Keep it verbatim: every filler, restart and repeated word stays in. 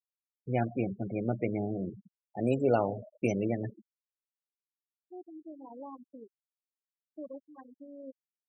พยายามเปลี่ยนคอนเทนต์มาเป็นอย่างอื่นอันนี้คือเราเปลี่ยนหรือยังนะคือจริงๆแล้วลองสิคือด้วยความที่